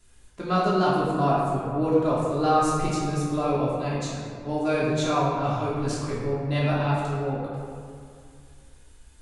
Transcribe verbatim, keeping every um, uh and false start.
The mother love of life would ward off the last pitiless blow of nature, although the child, a hopeless cripple, never have to walk.